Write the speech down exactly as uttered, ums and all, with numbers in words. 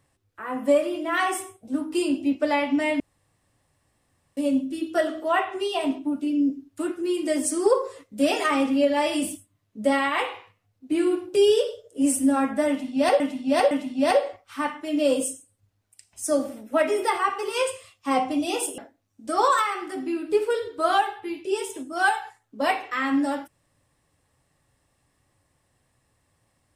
I'm very nice looking. People admire me. When people caught me and put in put me in the zoo, then I realized that beauty is not the real, real, real happiness. So what is the happiness? Happiness, though I am the beautiful bird, prettiest bird, but I am not